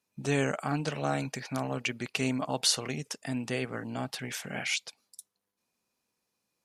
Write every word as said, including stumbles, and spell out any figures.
Their underlying technology became obsolete and they were not refreshed.